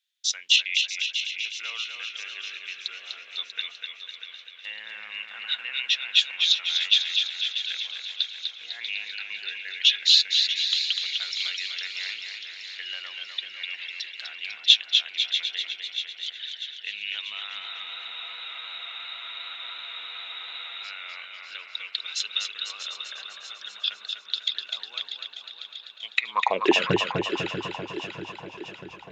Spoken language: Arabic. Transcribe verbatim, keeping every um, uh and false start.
سانشيش لأن في الأول وفي الآخر الرزق بيد ربنا. آم، أنا حاليا مش عايش في مصر، أنا عايش في في الإمارات. يعني الحمد لله مش حاسس إن هي ممكن تكون أزمة جدا يعني، إلا لو ممكن من ناحية التعليم عشان التعليم أنا جاي. إنما لو كنت بحسبها بالورقة والقلم قبل ما أخلف الطفل الأول ممكن ما كنتش